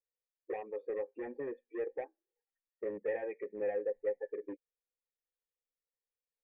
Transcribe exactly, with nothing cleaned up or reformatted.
Cuando Sebastián se despierta, se entera de que Esmeralda se ha sacrificado.